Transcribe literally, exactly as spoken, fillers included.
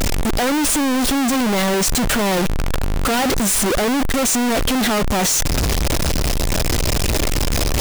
The only thing we can do now is to pray. God is the only person that can help us.